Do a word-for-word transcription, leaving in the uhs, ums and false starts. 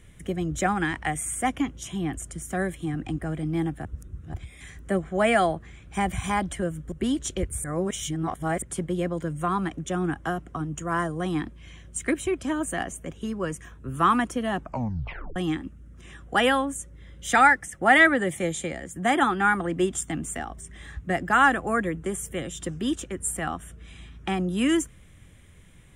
giving Jonah a second chance to serve him and go to Nineveh. The whale have had to have beached its to be able to vomit Jonah up on dry land. Scripture tells us that he was vomited up on land. Whales, sharks, whatever the fish is, they don't normally beach themselves. But God ordered this fish to beach itself and use